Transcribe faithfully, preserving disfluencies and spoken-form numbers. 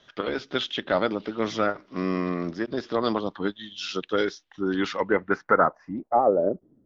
To jest też ciekawe, dlatego że z jednej strony można powiedzieć, że to jest już objaw desperacji, ale